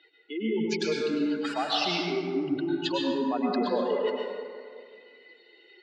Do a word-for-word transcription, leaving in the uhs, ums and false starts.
এই অনুষ্ঠানটি ফার্সি ও উর্দু ছন্দে পালিত হয়।